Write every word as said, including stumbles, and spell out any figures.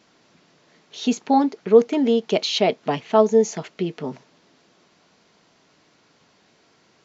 his poems routinely get shared by thousands of people.